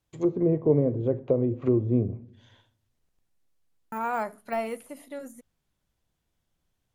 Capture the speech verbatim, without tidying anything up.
O que você me recomenda, já que tá meio friozinho? Ah, para esse friozinho.